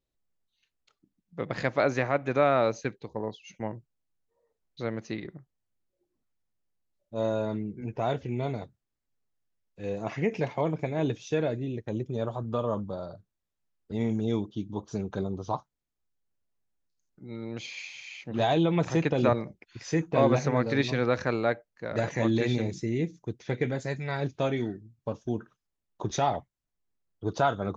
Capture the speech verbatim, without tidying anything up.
ب- بخاف اذي حد، ده سبته خلاص مش مهم، زي ما تيجي بقى. أم، انت عارف ان انا أه، انا حكيت لك حوار الخناقه اللي في الشارع دي اللي خلتني اروح اتدرب ام ام اي وكيك بوكسنج والكلام ده، صح؟ مش العيال محكي... اللي هم السته حكيت لي اللي عن. السته اه اللي بس ما احنا قلتليش ضربناهم. ان ده خلاك، ده ما قلتليش خلاني يا ان. سيف، كنت فاكر بقى ساعتها ان انا عيل طري وفرفور. كنتش اعرف كنتش عارف انا